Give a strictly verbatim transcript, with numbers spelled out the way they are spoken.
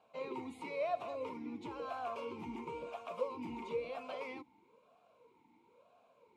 उसे भूल जाऊं वो मुझे मैं